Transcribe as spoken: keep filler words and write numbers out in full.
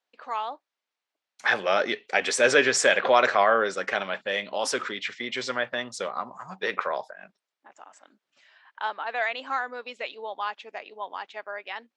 You crawl? I love. I just, as I just said, aquatic horror is like kind of my thing. Also, creature features are my thing, so I'm I'm a big crawl fan. That's awesome. Um, are there any horror movies that you won't watch or that you won't watch ever again?